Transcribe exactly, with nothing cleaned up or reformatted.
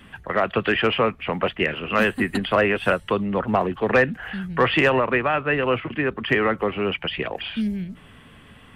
Però clar, tot això són, són bestieses, no? És a dir, dins l'aigua serà tot normal i corrent, mm-hmm. però sí a l'arribada i a la sortida potser hi haurà coses especials. Mm-hmm.